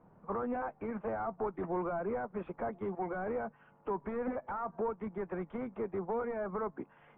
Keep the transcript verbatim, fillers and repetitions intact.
χρόνια ήρθε από τη Βουλγαρία, φυσικά και η Βουλγαρία το πήρε από την κεντρική και τη βόρεια Ευρώπη.